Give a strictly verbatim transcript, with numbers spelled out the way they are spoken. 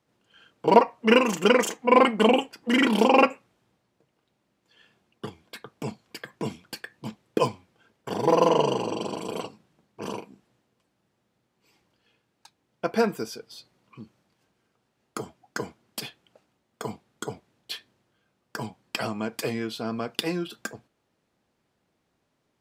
Epenthesis. Go, go, t, go, go, t, go, Amadeus, Amadeus, go.